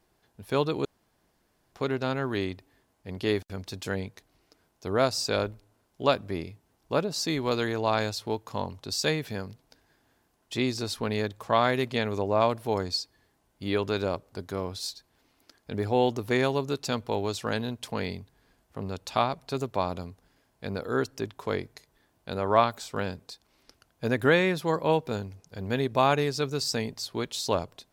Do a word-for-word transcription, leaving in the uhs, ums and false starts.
and filled it with water, put it on a reed, and gave him to drink. The rest said, "Let be. Let us see whether Elias will come to save him." Jesus, when he had cried again with a loud voice, yielded up the ghost. And behold, the veil of the temple was rent in twain, from the top to the bottom, and the earth did quake, and the rocks rent. And the graves were open, and many bodies of the saints which slept